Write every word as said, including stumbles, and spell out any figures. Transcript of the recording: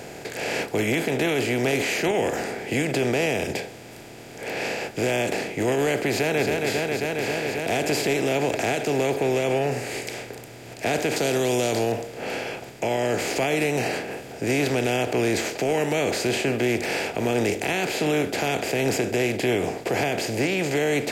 What you can do is you make sure, you demand that your representatives at the state level, at the local level, at the federal level are fighting these monopolies foremost. This should be among the absolute top things that they do. Perhaps the very